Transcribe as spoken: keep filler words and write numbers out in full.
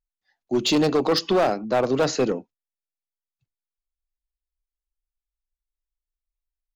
Gutxieneko kostua dardura zero.